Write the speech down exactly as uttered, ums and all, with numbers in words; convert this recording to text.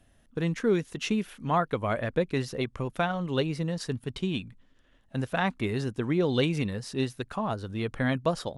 But in truth, the chief mark of our epoch is a profound laziness and fatigue, and the fact is that the real laziness is the cause of the apparent bustle.